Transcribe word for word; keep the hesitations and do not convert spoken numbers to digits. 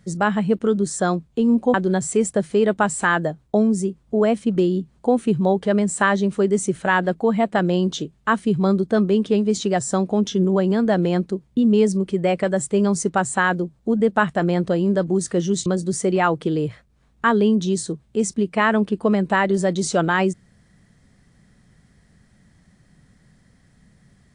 barra reprodução. Em um comunicado na sexta-feira passada, onze, o F B I confirmou que a mensagem foi decifrada corretamente, afirmando também que a investigação continua em andamento, e mesmo que décadas tenham se passado, o departamento ainda busca justiças do serial killer. Além disso, explicaram que comentários adicionais